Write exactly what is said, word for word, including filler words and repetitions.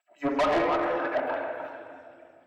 You might